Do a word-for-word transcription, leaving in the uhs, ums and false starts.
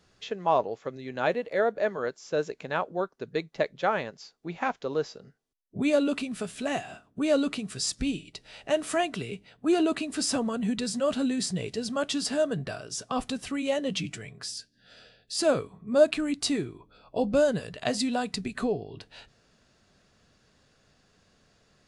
model from the United Arab Emirates says it can outwork the big tech giants, we have to listen. We are looking for flair, we are looking for speed, and frankly, we are looking for someone who does not hallucinate as much as Herman does after three energy drinks. So, Mercury two, or Bernard as you like to be called,